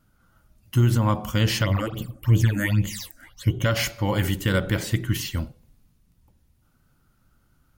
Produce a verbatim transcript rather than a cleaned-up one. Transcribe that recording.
Deux ans après, Charlotte Posenenke se cache pour éviter la persécution.